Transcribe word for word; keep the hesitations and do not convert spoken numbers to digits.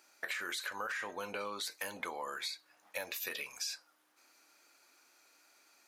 Manufactures commercial windows and doors and fittings.